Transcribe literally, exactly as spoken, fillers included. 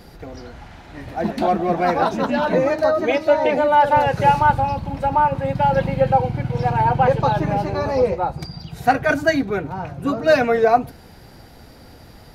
आज पोरवर बाहेर मी तर टिकला त्या माणसाला तुमचा माणूस इथं डिझेल टाकून फिटून गेला ह्या भाषेत सरकारचं नाही पण झोपलंय म्हणजे आमचं